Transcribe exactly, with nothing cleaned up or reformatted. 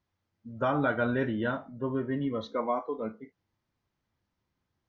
Dalla galleria dove veniva scavato dal pittore.